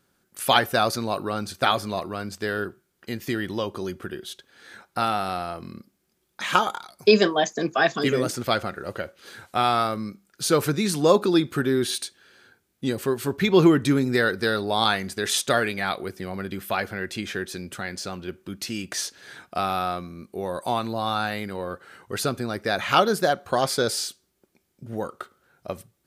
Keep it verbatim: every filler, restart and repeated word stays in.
five thousand lot runs, one thousand lot runs, they're in theory locally produced. Um, how even less than five hundred. Even less than five hundred. Okay. Um, so for these locally produced, you know, for, for people who are doing their, their lines, they're starting out with, you know, I'm going to do five hundred t-shirts and try and sell them to boutiques, um, or online or, or something like that. How does that process work of